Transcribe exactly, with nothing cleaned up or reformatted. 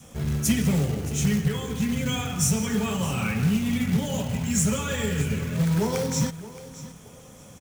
Титул чемпионки мира завоевала Нили Блок, Израиль.